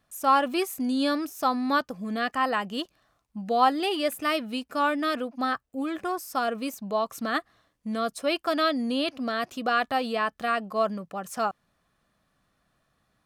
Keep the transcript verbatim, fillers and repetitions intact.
Service नियम सम्मत हुनका लागि, बलले यसलाई विकर्ण रूपमा उल्टो सर्भिस बक्समा नछोइकन नेटमाथिबाट यात्रा गर्नुपर्छ।